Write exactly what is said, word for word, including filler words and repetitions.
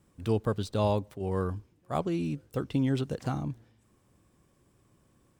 dual-purpose dog for probably thirteen years at that time.